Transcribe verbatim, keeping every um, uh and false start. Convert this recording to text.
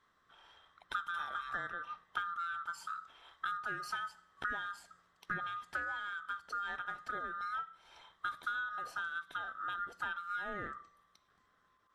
Entonces, pues, como estuve estudiando gastronomía, es que pensaba que me gustaría